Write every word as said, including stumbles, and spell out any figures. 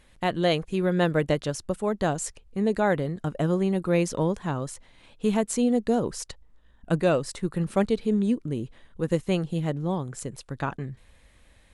At length he remembered that just before dusk, in the garden of Evelina Gray's old house, he had seen a ghost, a ghost who confronted him mutely with a thing he had long since forgotten.